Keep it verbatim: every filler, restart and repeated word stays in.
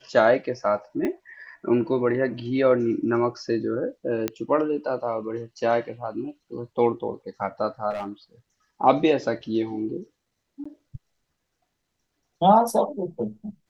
चाय के साथ में उनको बढ़िया घी और नी- नमक से जो है अ, चुपड़ लेता था और बढ़िया चाय के साथ में तो तोड़ तोड़ के खाता था आराम से। आप भी ऐसा किए होंगे। हाँ सब कुछ करते हैं।